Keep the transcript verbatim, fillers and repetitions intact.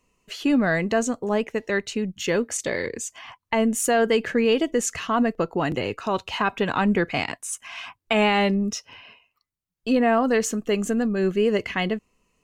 humor and doesn't like that they're two jokesters. And so they created this comic book one day called Captain Underpants. And, you know, there's some things in the movie that kind of